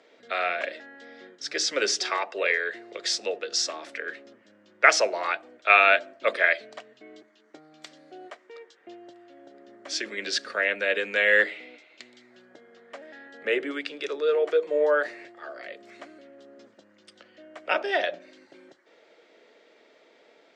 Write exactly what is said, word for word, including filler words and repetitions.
Uh, let's get some of this top layer. Looks a little bit softer. That's a lot. Uh, okay. Let's see if we can just cram that in there. Maybe we can get a little bit more. All right. Not bad.